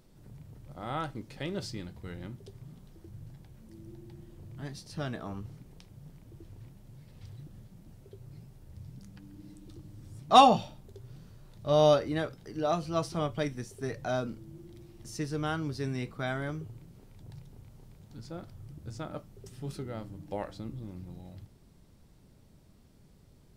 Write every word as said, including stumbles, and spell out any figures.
Ah, I can kind of see an aquarium. Let's turn it on. Oh! Oh, you know, last last time I played this, the um, Scissor Man was in the aquarium. Is that is that a photograph of Bart Simpson on the wall?